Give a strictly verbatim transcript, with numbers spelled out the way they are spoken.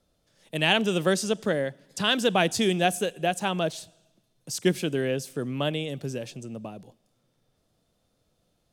and add them to the verses of prayer, times it by two, and that's the, that's how much scripture there is for money and possessions in the Bible.